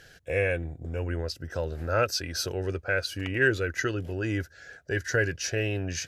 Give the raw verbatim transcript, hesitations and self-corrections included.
And nobody wants to be called a Nazi. So over the past few years, I truly believe they've tried to change